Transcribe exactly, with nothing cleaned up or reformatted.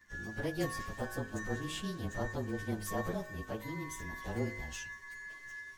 Мы пройдемся по подсобным помещениям, потом вернемся обратно и поднимемся на второй этаж.